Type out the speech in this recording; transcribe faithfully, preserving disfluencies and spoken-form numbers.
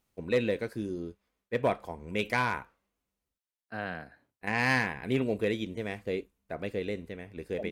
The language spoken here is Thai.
ผมเล่นเลยก็คือเว็บบอร์ดของเมกาอ่าอ่าอันนี้ลุงอมเคยได้ยินใช่ไหมเคยแต่ไม่เคยเล่นใช่ไหมหรือเคยไป